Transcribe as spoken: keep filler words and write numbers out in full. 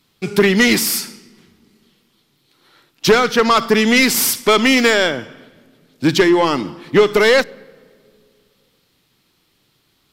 trimis. Cel ce m-a trimis pe mine, zice Ioan, eu trăiesc